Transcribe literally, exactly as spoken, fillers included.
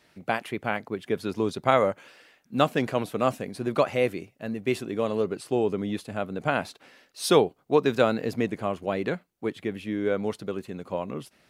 battery pack, which gives us loads of power. Nothing comes for nothing. So they've got heavy, and they've basically gone a little bit slower than we used to have in the past. So what they've done is made the cars wider, which gives you uh, more stability in the corners.